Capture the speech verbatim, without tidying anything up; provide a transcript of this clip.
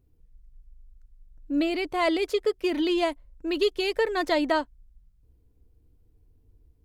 मेरे थैले च इक किरली ऐ। मिगी केह् करना चाहिदा?